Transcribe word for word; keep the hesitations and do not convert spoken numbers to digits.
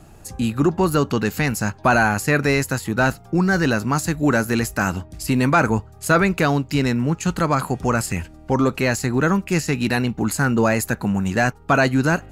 y grupos de autodefensa para hacer de esta ciudad una de las más seguras del estado. Sin embargo, saben que aún tienen mucho trabajo por hacer, por lo que aseguraron que seguirán impulsando a esta comunidad para ayudar